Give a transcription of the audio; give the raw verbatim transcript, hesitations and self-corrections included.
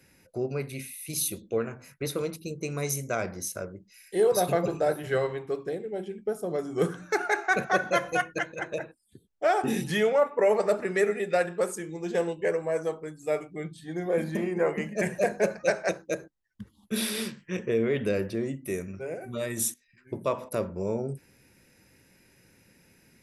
Como é difícil pôr na... Principalmente quem tem mais idade, sabe? Eu, na faculdade jovem, tô tendo, imagina o pessoal mais idoso. Ah, de uma prova da primeira unidade para a segunda, já não quero mais o aprendizado contínuo. Imagine alguém que... É verdade, eu entendo. Né? Mas o papo tá bom.